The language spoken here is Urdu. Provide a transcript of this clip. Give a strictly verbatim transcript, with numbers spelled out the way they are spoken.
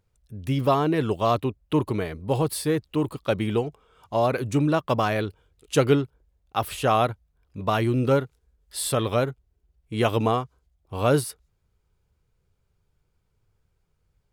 دیوان لغات الترک میں بہت سے ترک قبیلوں اور جمله قبائل چگل، افشار، بایُندر، سلغر، یغما، غز.